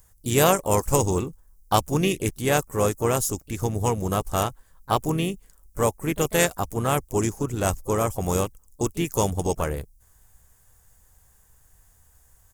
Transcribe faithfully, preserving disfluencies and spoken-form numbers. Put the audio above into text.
ইয়াৰ অৰ্থ হ'ল আপুনি এতিয়া ক্ৰয় কৰা চুক্তিসমূহৰ মুনাফা আপুনি প্ৰকৃততে আপোনাৰ পৰিশোধ লাভ কৰাৰ সময়ত অতি কম হ'ব পাৰে।